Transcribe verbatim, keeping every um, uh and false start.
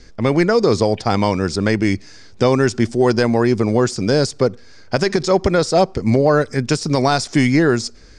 I mean, we know those old-time owners, and maybe the owners before them were even worse than this, but I think it's opened us up more just in the last few years